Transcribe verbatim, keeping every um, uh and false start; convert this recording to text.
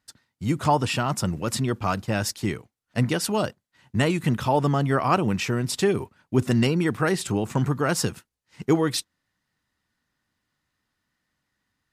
You call the shots on what's in your podcast queue. And guess what? Now you can call them on your auto insurance too with the Name Your Price tool from Progressive. It works.